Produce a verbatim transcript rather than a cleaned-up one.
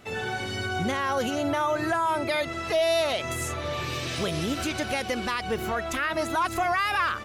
Now he no longer thinks. We need you to get them back before time is lost forever.